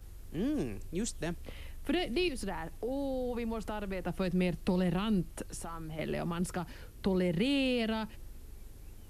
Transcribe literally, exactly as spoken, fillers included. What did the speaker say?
Mm, just det. För det, det är ju sådär, åh, vi måste arbeta för ett mer tolerant samhälle och man ska tolerera